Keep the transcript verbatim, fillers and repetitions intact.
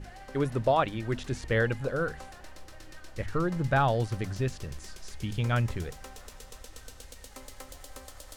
It was the body which despaired of the earth. It heard the bowels of existence speaking unto it.